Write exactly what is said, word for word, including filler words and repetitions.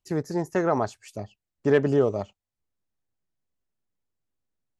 Twitter, Instagram açmışlar. Girebiliyorlar.